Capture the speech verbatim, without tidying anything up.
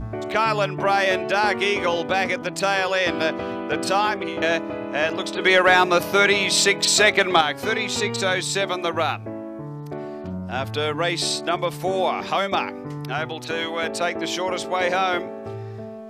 Kyle and Bray and Dark Eagle back at the tail end. Uh, the time here uh, looks to be around the thirty-six second mark. thirty-six oh seven the run. After race number four, Homer able to uh, take the shortest way home.